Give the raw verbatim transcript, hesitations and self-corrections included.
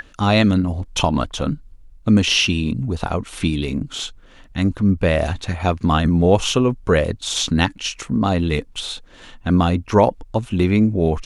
I am an automaton, a machine without feelings, and can bear to have my morsel of bread snatched from my lips, and my drop of living water